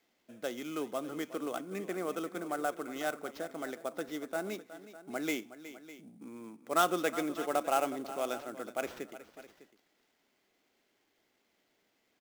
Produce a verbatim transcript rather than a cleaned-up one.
పెద్ద ఇల్లు, బంధుమిత్రులు అన్నింటినీ వదులుకుని మళ్ళీ అప్పుడు న్యూయార్క్ వచ్చాక మళ్ళీ కొత్త జీవితాన్ని మళ్ళీ పునాదుల దగ్గర నుంచి కూడా ప్రారంభించుకోవాల్సినటువంటి పరిస్థితి.